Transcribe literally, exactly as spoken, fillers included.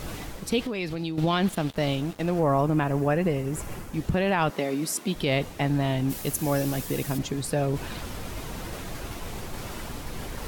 The takeaway is when you want something in the world, no matter what it is, you put it out there, you speak it, and then it's more than likely to come true. So